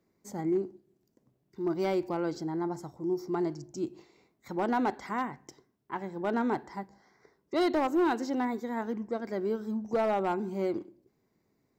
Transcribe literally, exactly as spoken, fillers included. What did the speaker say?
sale moria e kwalo tjena ba sa khone ho fumana dite re bona mathata a re re bona mathata jwale taba tsena tse tjena ha ke re ha re di utlwa re tla be re utlwa ba bang he